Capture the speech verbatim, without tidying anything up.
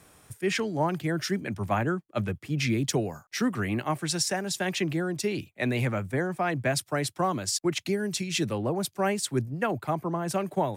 official lawn care treatment provider of the P G A Tour. TruGreen offers a satisfaction guarantee, and they have a verified best price promise, which guarantees you the lowest price with no compromise on quality.